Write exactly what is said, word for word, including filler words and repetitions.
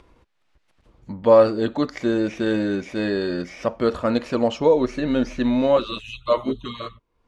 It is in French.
Bah écoute, c'est, c'est, c'est, ça peut être un excellent choix aussi, même si moi, je, je t'avoue que